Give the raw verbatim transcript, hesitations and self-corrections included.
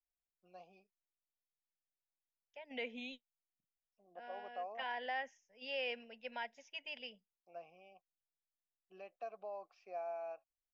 नहीं। क्या नहीं? अ, बताओ बताओ। काला स- ये ये माचिस की तीली। नहीं। लेटर बॉक्स यार।